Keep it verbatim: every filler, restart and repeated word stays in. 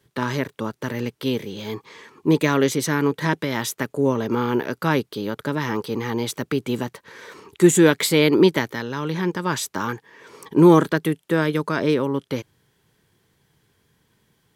kirjoittaa herttuattarelle kirjeen, mikä olisi saanut häpeästä kuolemaan kaikki, jotka vähänkin hänestä pitivät, kysyäkseen, mitä tällä oli häntä vastaan, nuorta tyttöä, joka ei ollut tehnyt.